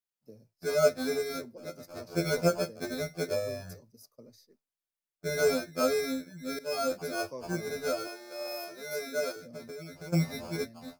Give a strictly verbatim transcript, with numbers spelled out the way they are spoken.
the what are the scholarships of the weight of the scholarship. As covered, um,